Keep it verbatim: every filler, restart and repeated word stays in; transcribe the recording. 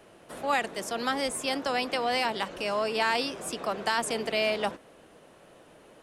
Fuerte, son más de ciento veinte bodegas las que hoy hay, si contás entre los